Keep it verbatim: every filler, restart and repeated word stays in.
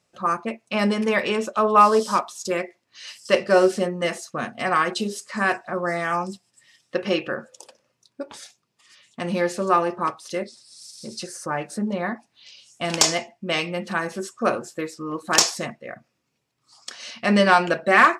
pocket. And then there is a lollipop stick that goes in this one. And I just cut around the paper. Oops. And here's the lollipop stick. It just slides in there. And then it magnetizes closed. There's a little five cent there. And then on the back